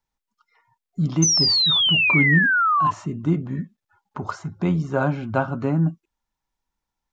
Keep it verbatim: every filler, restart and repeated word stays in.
Il était surtout connu, à ses débuts, pour ses paysages d'Ardenne.